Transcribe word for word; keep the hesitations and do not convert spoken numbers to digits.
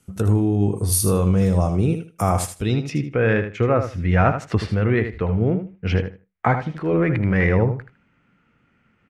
trhu s mailami a v princípe čoraz viac to smeruje k tomu, že akýkoľvek mail,